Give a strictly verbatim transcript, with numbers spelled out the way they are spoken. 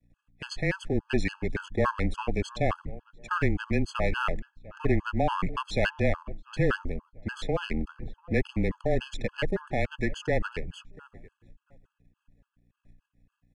His hands were busy with his garments all this time, turning them inside out, putting them on upside down, tearing them, and sewing them, making them hardest to ever have the extravagance.